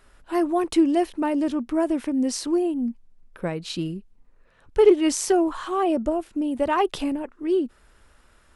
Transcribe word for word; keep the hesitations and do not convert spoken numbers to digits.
"I want to lift my little brother from the swing," cried she, "but it is so high above me that I cannot reach."